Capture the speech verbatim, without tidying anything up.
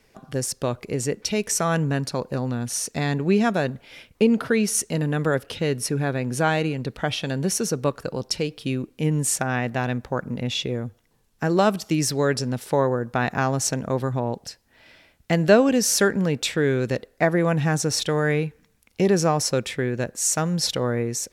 this book is it takes on mental illness. And we have an increase in a number of kids who have anxiety and depression. And this is a book that will take you inside that important issue. I loved these words in the foreword by Alison Overholt. And though it is certainly true that everyone has a story, it is also true that some stories